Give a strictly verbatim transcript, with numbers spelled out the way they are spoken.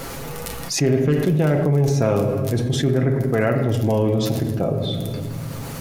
Si el efecto ya ha comenzado, es posible recuperar los módulos afectados.